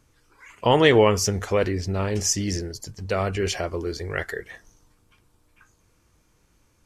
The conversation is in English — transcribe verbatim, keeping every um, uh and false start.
Only once in Coletti's nine seasons did the Dodgers have a losing record.